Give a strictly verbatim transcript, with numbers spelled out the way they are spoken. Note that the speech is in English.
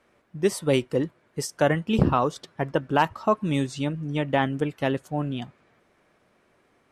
This vehicle is currently housed at the Black Hawk Museum near Danville, California.